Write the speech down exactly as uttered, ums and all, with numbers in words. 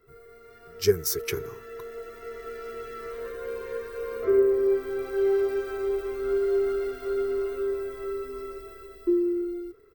جنس کلاغ.